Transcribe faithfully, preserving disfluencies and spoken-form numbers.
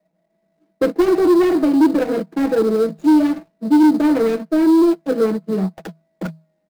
Per quanto riguarda il libero mercato dell'energia, Bill Bellamy è lo sviluppo.